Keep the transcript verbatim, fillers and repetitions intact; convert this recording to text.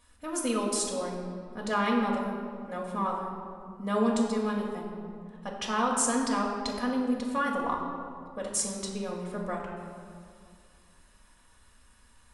There was the old story. A dying mother, no father, no one to do anything. A child sent out to cunningly defy the law, but it seemed to be only for bread.